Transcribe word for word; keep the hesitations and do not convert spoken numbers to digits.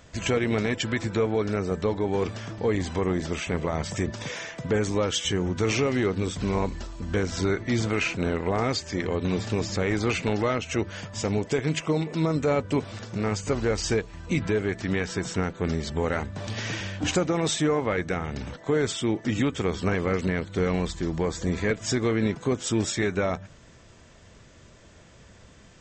Političarima neće biti dovoljna za dogovor o izboru izvršne vlasti. Bezvlašće u državi, odnosno bez izvršne vlasti, odnosno sa izvršnom vlašću samo u tehničkom mandatu, nastavlja se i deveti mjesec nakon izbora. Šta donosi ovaj dan? Koje su jutros najvažnije aktualnosti u Bosni i Hercegovini kod susjeda?